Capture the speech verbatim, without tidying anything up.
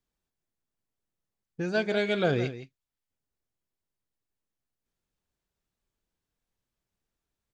Esa creo que la vi.